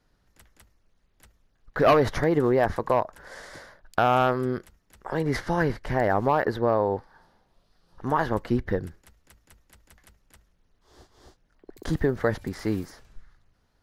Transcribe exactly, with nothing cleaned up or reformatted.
Oh, it's tradable. Yeah, I forgot. Um, I mean, he's five K. I might as well. I might as well keep him. Keep him for S P Cs.